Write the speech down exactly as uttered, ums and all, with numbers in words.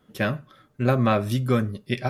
Quint, Lamas, Vigogne et